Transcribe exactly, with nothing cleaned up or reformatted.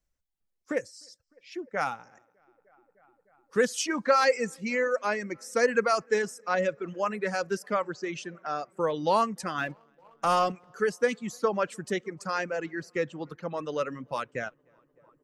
Chris Shukai. Chris Shukai is here. I am excited about this. I have been wanting to have this conversation uh, for a long time. Um, Chris, thank you so much for taking time out of your schedule to come on the Letterman podcast.